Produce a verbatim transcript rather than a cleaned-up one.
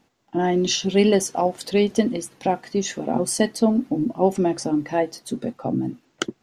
Ein schrilles Auftreten ist praktisch Voraussetzung, um Aufmerksamkeit zu bekommen.